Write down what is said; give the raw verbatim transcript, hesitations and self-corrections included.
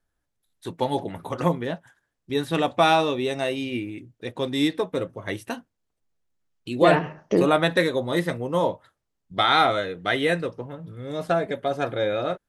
supongo como en Colombia, bien solapado, bien ahí escondidito, pero pues ahí está. Igual, Ya, cl- solamente que como dicen, uno va, va yendo, pues uno no sabe qué pasa alrededor.